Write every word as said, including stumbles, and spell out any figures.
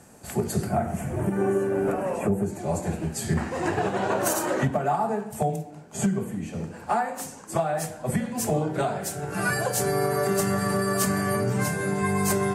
vorzutragen. Ich hoffe, es traust euch nicht zu viel. Die Ballade vom Silberfischer. Eins, zwei, auf Viertel vor drei.